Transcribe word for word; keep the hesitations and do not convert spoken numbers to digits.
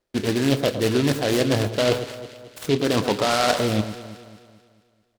de lunes a, de lunes a viernes estás súper enfocada en